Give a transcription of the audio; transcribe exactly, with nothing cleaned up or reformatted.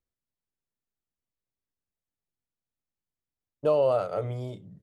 No, a, a mí